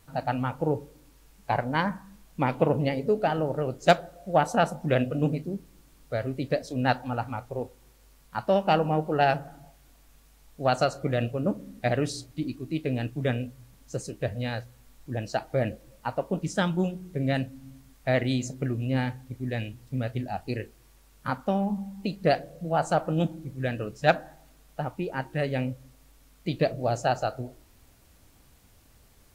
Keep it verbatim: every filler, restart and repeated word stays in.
katakan makruh. Karena makruhnya itu kalau Rajab puasa sebulan penuh itu baru tidak sunat, malah makruh. Atau kalau mau pula puasa sebulan penuh harus diikuti dengan bulan sesudahnya, bulan Sya'ban, ataupun disambung dengan hari sebelumnya di bulan Jumadil Akhir. Atau tidak puasa penuh di bulan Rajab, tapi ada yang tidak puasa satu